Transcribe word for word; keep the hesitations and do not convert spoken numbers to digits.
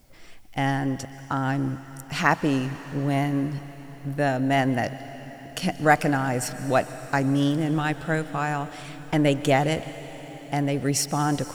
And I'm happy when the men that can recognize what I mean in my profile, and they get it, and they respond accordingly.